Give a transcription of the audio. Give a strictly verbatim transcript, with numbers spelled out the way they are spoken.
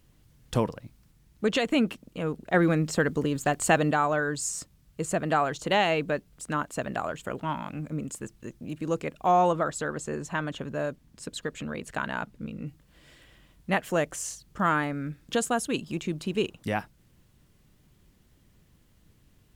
Totally. Which I think, you know, everyone sort of believes that seven dollars is seven dollars today, but it's not seven dollars for long. I mean, it's this, if you look at all of our services, how much of the subscription rate's gone up? I mean, Netflix, Prime, just last week, YouTube T V. Yeah.